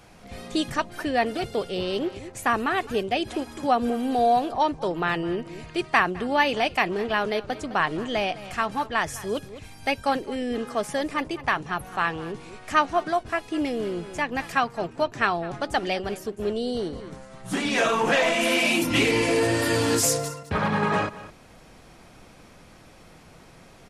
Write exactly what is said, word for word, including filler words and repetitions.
ที่ขับเคลื่อนด้วยตัวเองสามารถเห็นได้ทุกทั่วมุมมองอ้อมโตมันติดตามด้วยรายการเมืองลาวในปัจจุบันและข่าวรอบล่าสุดแต่ก่อนอื่นขอเชิญท่านติดตามรับฟังข่าวรอบโลกภาคที่หนึ่งจากนักข่าวของพวกเขาประจำแรงวันศุกร์มื้อนี้ วี โอ เอ News